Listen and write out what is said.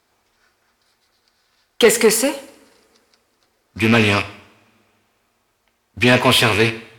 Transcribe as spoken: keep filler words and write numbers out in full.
Qu'est-ce que c'est? Du malien. Bien conservé.